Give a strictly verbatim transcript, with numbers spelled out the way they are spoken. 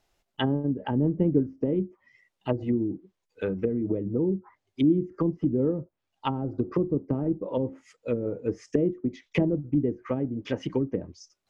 And an entangled state, as you uh, very well know, is considered as the prototype of uh, a state which cannot be described in classical terms.